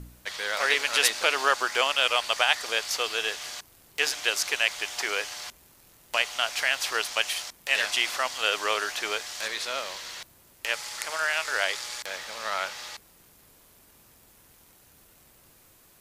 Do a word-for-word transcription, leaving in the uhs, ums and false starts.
Like or even just put a rubber donut on the back of it so that it isn't as connected to it. Might not transfer as much energy yeah. from the rotor to it. Maybe so. Yep, coming around right. Okay, coming right.